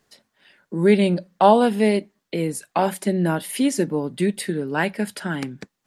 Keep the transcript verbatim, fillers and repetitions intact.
Reading all of it is often not feasible due to the lack of time.